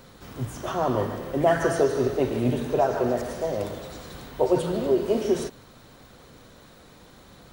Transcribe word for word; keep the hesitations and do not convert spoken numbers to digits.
It's common, and that's associative thinking. You just put out the next thing. But what's really interesting